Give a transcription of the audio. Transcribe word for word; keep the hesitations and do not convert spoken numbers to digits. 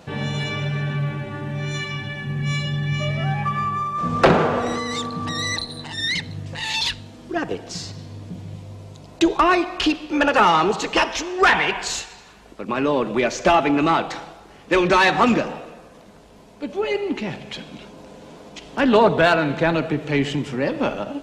Rabbits? Do I keep men-at-arms to catch rabbits? But, my lord, we are starving them out. They will die of hunger. But when, Captain? My Lord Baron cannot be patient forever.